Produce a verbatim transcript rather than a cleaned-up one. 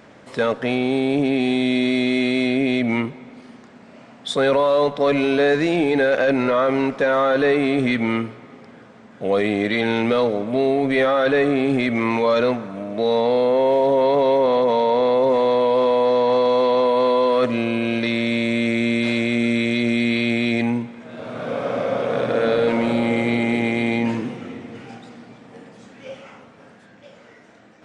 مستقيم صراط الذين أنعمت عليهم غير المغضوب عليهم ولا الضالين آمين.